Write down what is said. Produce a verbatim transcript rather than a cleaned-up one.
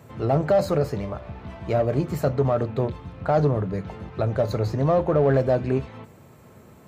Lankasura cinema ಯಾವ ರೀತಿ ಸದ್ದು ಮಾಡುತ್ತೋ ಕಾದು ನೋಡಬೇಕು. ಲಂಕಾಸುರ ಸಿನಿಮಾವು ಕೂಡ ಒಳ್ಳೆಯದಾಗಲಿ.